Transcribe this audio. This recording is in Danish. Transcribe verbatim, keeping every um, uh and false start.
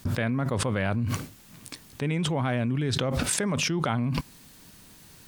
for Danmark og for verden. Den intro har jeg nu læst op femogtyve gange.